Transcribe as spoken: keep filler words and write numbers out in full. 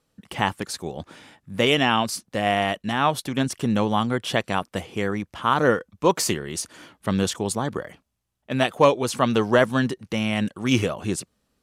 Catholic school. They announced that now students can no longer check out the Harry Potter book series from their school's library. And that quote was from the Reverend Dan Rehill. He's a